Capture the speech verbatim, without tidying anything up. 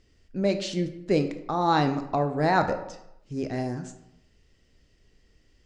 makes you think I'm a rabbit?" he asked.